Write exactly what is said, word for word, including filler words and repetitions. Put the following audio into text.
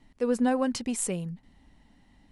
There was no one to be seen.